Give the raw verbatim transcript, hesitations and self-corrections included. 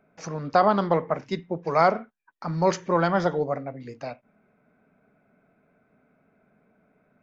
S'enfrontaven amb el Partit Popular amb molts problemes de governabilitat.